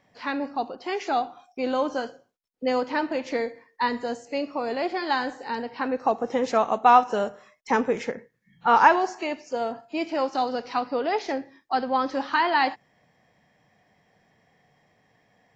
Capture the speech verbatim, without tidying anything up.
chemical potential below the nil temperature and the spin correlation length and the chemical potential above the temperature. Uh, I will skip the details of the calculation, but want to highlight